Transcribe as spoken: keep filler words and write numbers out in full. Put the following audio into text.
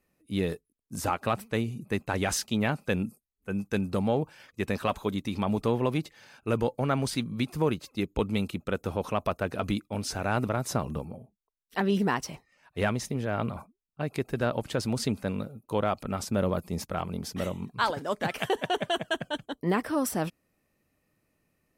je základ tej, tej tá jaskyňa, ten, ten, ten domov, kde ten chlap chodí tých mamutov loviť, lebo ona musí vytvoriť tie podmienky pre toho chlapa tak, aby on sa rád vracal domov. A vy ich máte? Ja myslím, že áno. Aj keď teda občas musím ten koráb nasmerovať tým správnym smerom. Ale no tak. Na koho sa